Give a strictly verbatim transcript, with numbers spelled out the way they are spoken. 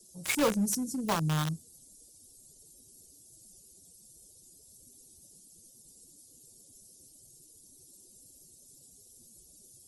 是有什么新进展吗？